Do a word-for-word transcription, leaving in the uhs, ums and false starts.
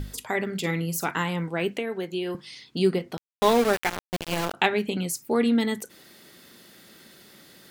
postpartum journey. So I am right there with you. You get the full workout video. Everything is forty minutes